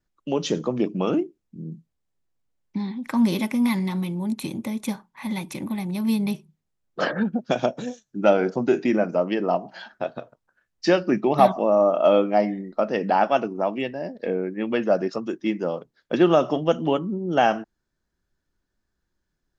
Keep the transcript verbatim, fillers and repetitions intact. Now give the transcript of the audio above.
muốn chuyển công việc mới. Ừ. Ừ, có nghĩ ra cái ngành nào mình muốn chuyển tới chưa? Hay là chuyển qua làm giáo viên đi? Giờ không tự tin làm giáo viên lắm. Trước thì cũng học Ừ. ờ, ở ngành có thể đá qua được giáo viên đấy, ừ, nhưng bây giờ thì không tự tin rồi. Nói chung là cũng vẫn muốn làm